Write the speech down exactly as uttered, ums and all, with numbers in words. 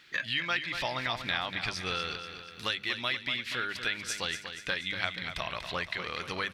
Yeah. You might be falling off now because of the, like, it might be for things like that you haven't even thought of, like uh, the way